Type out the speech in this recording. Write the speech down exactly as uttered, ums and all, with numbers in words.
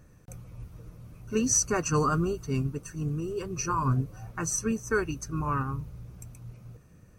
Please schedule a meeting between me and John at three thirty tomorrow.